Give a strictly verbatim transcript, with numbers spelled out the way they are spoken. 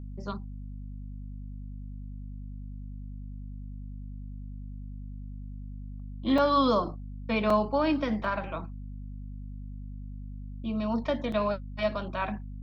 eso. Lo dudo, pero puedo intentarlo. Si me gusta, te lo voy a contar.